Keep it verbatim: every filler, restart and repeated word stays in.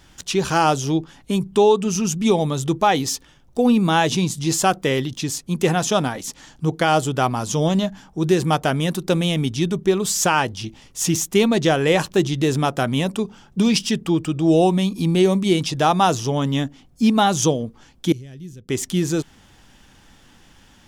raso em todos os biomas do país, com imagens de satélites internacionais. No caso da Amazônia, o desmatamento também é medido pelo S A D, Sistema de Alerta de Desmatamento do Instituto do Homem e Meio Ambiente da Amazônia, IMAZON, que realiza pesquisas